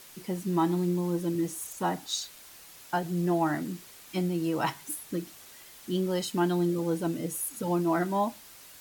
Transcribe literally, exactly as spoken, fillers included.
because monolingualism is such a norm in the U S. Like English monolingualism is so normal